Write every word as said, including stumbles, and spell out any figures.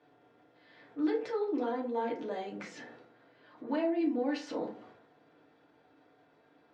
Little limelight legs, wary morsel.